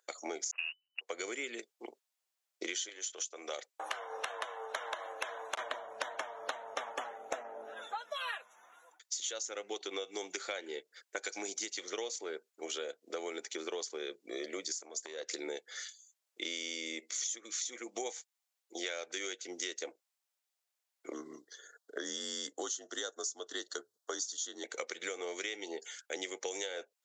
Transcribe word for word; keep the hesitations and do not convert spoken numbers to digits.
Мы поговорили и решили, что штандарт. Сейчас я работаю на одном дыхании, так как мои дети взрослые, уже довольно-таки взрослые люди, самостоятельные. И всю, всю любовь я отдаю этим детям. И очень приятно смотреть, как по истечении определенного времени они выполняют